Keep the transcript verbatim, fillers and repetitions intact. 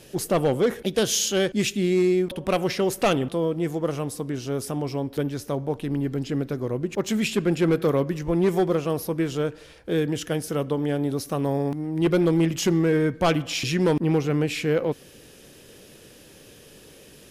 ustawowych i też jeśli to prawo się ostanie, to nie wyobrażam sobie, że samorząd będzie stał bokiem i nie będziemy tego robić. Oczywiście będziemy to robić, bo nie wyobrażam sobie, że mieszkańcy Radomia nie dostaną, nie będą mieli czym palić zimą. Nie możemy się od